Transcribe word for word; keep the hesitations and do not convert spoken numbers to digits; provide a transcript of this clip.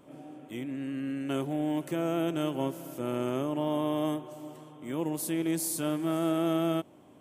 إنه كان غفارا يرسل السماء